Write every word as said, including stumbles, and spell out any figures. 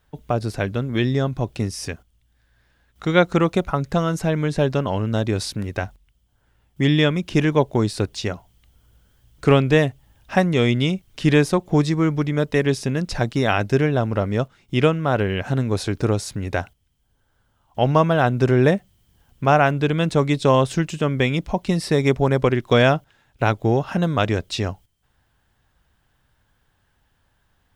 빠져 살던 윌리엄 퍼킨스. 그가 그렇게 방탕한 삶을 살던 어느 날이었습니다. 윌리엄이 길을 걷고 있었지요. 그런데 한 여인이 길에서 고집을 부리며 떼를 쓰는 자기 아들을 나무라며 이런 말을 하는 것을 들었습니다. 엄마 말 안 들을래? 말 안 들으면 저기 저 술주전뱅이 퍼킨스에게 보내버릴 거야 라고 하는 말이었지요.